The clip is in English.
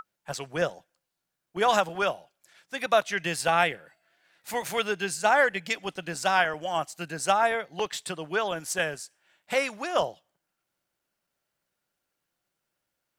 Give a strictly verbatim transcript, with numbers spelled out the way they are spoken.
has a will. We all have a will. Think about your desire. For, for the desire to get what the desire wants, the desire looks to the will and says, hey, will,